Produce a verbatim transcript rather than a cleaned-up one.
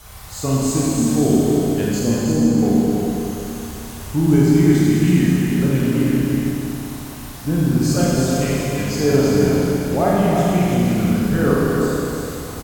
Psalm sixty-four and Psalm seventy-four. Who has ears to hear, let him hear. Then the disciples came and said unto him, Why do you speak unto them in parables?